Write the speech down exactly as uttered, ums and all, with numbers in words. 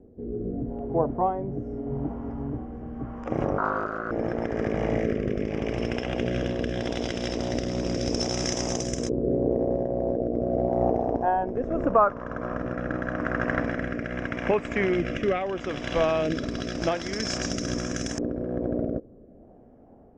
Four primes. And this was about close to two hours of uh, not used.